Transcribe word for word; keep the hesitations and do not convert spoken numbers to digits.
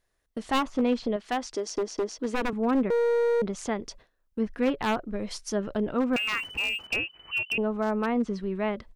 The fascination of Festus was that of wonder and dissent, with great outbursts of an over over our minds as we read.